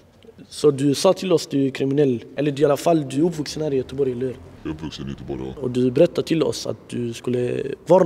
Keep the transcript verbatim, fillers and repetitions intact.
Så du sa till oss du är kriminell, eller i alla fall du är uppvuxen här i Göteborg, eller? Jag är uppvuxen i Göteborg, ja. Och du berättade till oss att du skulle vara